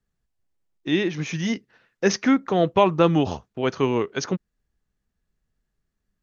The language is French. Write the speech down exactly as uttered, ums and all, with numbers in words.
Et je me suis dit, est-ce que quand on parle d'amour pour être heureux, est-ce qu'on